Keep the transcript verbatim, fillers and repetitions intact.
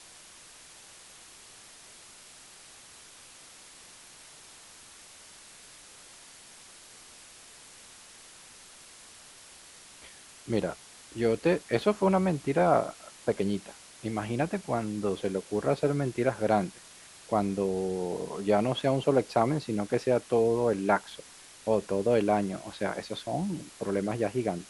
Mira, yo te, eso fue una mentira pequeñita. Imagínate cuando se le ocurra hacer mentiras grandes, cuando ya no sea un solo examen, sino que sea todo el laxo o todo el año. O sea, esos son problemas ya gigantes.